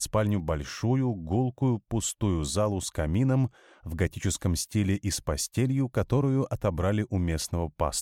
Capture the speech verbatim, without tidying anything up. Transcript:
спальню большую, гулкую, пустую залу с камином в готическом стиле и с постелью, которую отобрали у местного пастора.